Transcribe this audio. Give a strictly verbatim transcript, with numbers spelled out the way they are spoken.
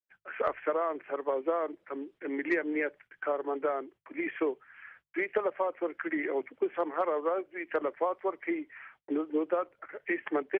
افسران، سربازان، ملي امنیت کارمندان، پولیسو دوی تلفات ورکړي او تاسو هم هر ورځ دوی تلفات ورکړي. نو دا هیڅ منطق